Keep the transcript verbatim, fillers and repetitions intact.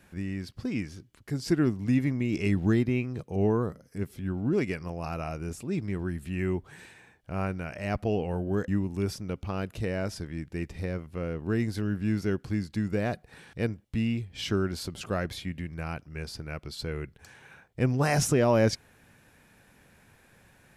these, please consider leaving me a rating, or if you're really getting a lot out of this, leave me a review on uh, Apple or where you listen to podcasts. If you, they have uh, ratings and reviews there, please do that. And be sure to subscribe so you do not miss an episode. And lastly, I'll ask